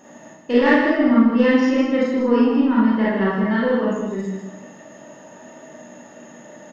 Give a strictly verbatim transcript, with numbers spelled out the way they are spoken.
El arte de Mondrian siempre estuvo íntimamente relacionado con sus estudios.